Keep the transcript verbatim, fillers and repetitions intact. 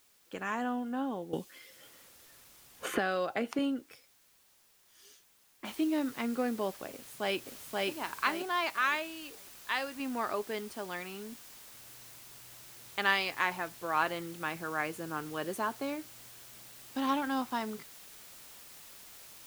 and I don't know. So I think I think I'm I'm going both ways. Like it's like yeah. I like, mean I I I would be more open to learning, and I I have broadened my horizon on what is out there, but I don't know if I'm